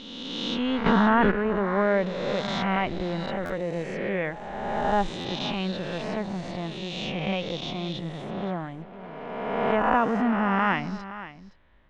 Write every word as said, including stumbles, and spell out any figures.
Every word might be interpreted as fear. Thus, the change of her circumstances should make a change in feeling. Yet that was in her mind.